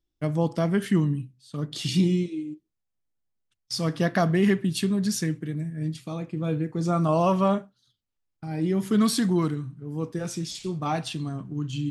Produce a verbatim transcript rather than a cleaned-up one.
pra voltar a ver filme. Só que, só que acabei repetindo o de sempre, né? A gente fala que vai ver coisa nova, aí eu fui no seguro. Eu voltei a assistir o Batman, o de